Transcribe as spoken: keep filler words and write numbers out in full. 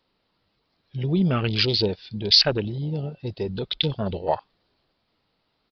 Louis-Marie Joseph de Sadeleer était docteur en droit.